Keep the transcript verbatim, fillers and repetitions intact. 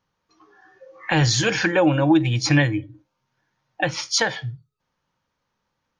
Azul fell-awen a wid yettnadin, ad t-tafem.